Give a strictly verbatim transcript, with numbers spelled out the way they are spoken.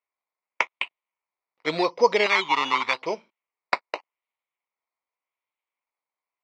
ĩmwe kuongerera igĩrĩ nĩ ithatũ